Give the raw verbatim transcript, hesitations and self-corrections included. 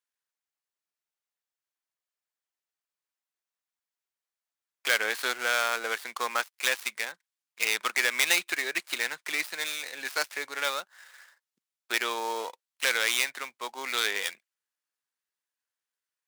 Claro, eso es la, la versión como más clásica, eh, porque también hay historiadores chilenos que le dicen el, el desastre de Curalaba, pero claro, ahí entra un poco lo de